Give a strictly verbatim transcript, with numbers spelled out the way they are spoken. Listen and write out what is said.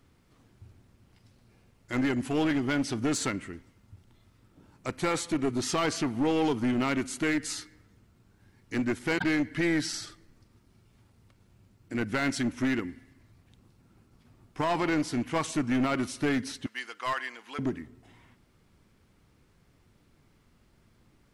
and the unfolding events of this century attest to the decisive role of the United States in defending peace and advancing freedom. Providence entrusted the United States to be the guardian of liberty,